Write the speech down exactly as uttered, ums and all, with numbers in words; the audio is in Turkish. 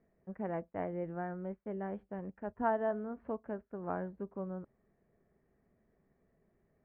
karakterleri var. Mesela işte hani Katara'nın Sokka'sı var. Zuko'nun